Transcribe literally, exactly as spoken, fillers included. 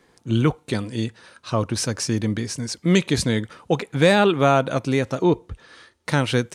looken i How to Succeed in Business. Mycket snygg och väl värd att leta upp. Kanske